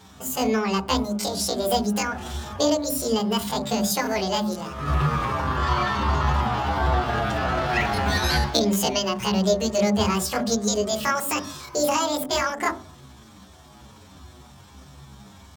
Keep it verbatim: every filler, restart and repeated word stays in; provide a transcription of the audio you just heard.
Seulement la panique chez les habitants, et le missile n'a fait que survoler la ville. Une semaine après le début de l'opération Pilier de défense, Israël espère encore